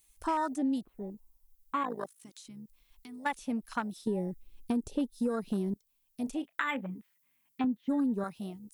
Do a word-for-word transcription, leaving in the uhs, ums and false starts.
Call Dmitri. I will fetch him, and let him come here, and take your hand, and take Ivan's, and join your hands,